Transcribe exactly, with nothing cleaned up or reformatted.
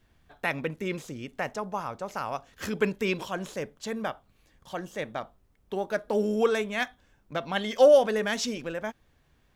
แต่งเป็นธีมสีแต่เจ้าบ่าวเจ้าสาวอ่ะคือเป็นธีมคอนเซปต์เช่นแบบคอนเซปต์แบบตัวการ์ตูนอะไรเงี้ยแบบมาริโอไปเลยไหมฉีกไปเลยไหม